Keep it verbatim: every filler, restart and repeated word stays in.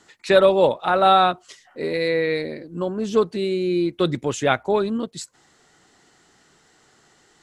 ξέρω εγώ. Αλλά ε, νομίζω ότι το εντυπωσιακό είναι ότι